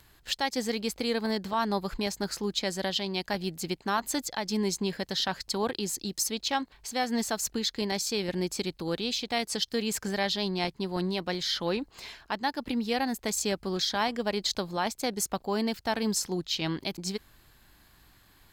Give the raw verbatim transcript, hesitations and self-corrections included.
В штате зарегистрированы два новых местных случая заражения ковид девятнадцать. Один из них – это шахтер из Ипсвича, связанный со вспышкой на северной территории. Считается, что риск заражения от него небольшой. Однако премьер Анастасия Полушай говорит, что власти обеспокоены вторым случаем. Это